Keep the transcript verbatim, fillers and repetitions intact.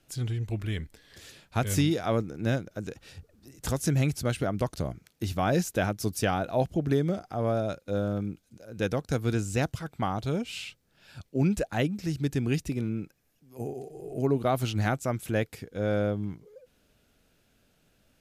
Das ist natürlich ein Problem. Hat ähm, sie, aber ne, also, trotzdem hängt zum Beispiel am Doktor. Ich weiß, der hat sozial auch Probleme, aber ähm, der Doktor würde sehr pragmatisch und eigentlich mit dem richtigen holographischen Herz am Fleck ähm,